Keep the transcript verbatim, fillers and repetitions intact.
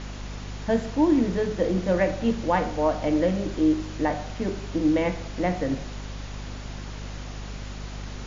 Her school uses the interactive whiteboard and learning aids like cubes in math lessons.